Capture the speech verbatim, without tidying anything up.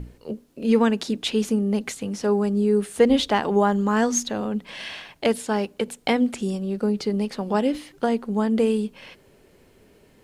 you want to keep chasing the next thing. So when you finish that one milestone, it's like it's empty and you're going to the next one. What if like one day